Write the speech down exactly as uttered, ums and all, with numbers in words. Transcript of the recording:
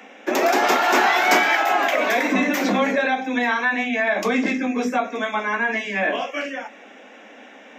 कोई चीज तुम छोड़कर अब तुम्हें आना नहीं है, कोई चीज तुम गुस्सा अब तुम्हें मनाना नहीं है। बहुत बढ़िया।